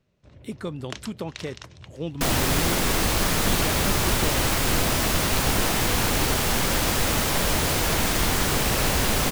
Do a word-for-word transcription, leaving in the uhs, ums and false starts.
Et comme dans toute enquête rondement menée,